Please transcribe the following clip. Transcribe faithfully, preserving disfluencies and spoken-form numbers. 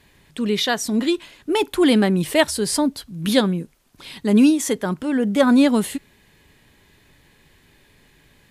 Tous les chats sont gris, mais tous les mammifères se sentent bien mieux. La nuit, c'est un peu le dernier refuge.